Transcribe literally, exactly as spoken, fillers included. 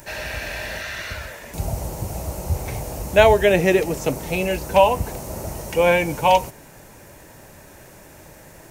Now we're going to hit it with some painter's caulk. Go ahead and caulk